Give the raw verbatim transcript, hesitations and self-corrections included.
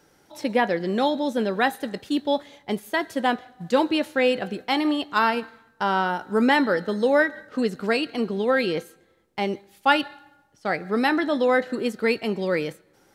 together, the nobles and the rest of the people, and said to them, "Don't be afraid of the enemy. I uh, remember the Lord who is great and glorious, and fight. Sorry, remember the Lord who is great and glorious.